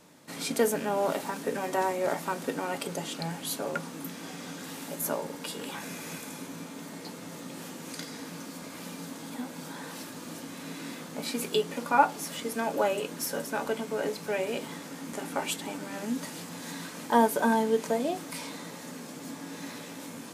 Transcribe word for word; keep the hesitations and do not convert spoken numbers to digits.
She doesn't know if I'm putting on dye or if I'm putting on a conditioner, so it's all okay. Yep. And she's apricot, so she's not white, so it's not going to go as bright the first time round as I would like.